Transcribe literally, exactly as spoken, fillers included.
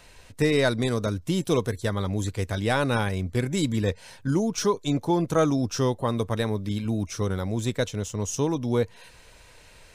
Te, almeno dal titolo, per chi ama la musica italiana, è imperdibile. Lucio incontra Lucio. Quando parliamo di Lucio nella musica ce ne sono solo due.